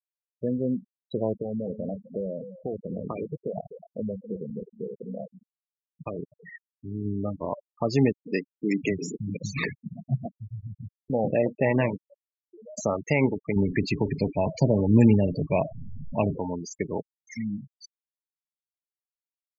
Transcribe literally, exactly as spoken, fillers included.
全然違うと思うじゃなくて、そうじゃないということは思ってるんですけれども。はい。うーん、なんか、初めて聞く意見ですね。もう大体なんか、さ、天国に行く地獄とか、ただの無になるとか、あると思うんですけど、うん、